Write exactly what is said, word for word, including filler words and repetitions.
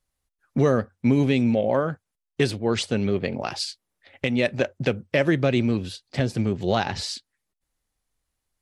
where moving more is worse than moving less. And yet the, the everybody moves, tends to move less.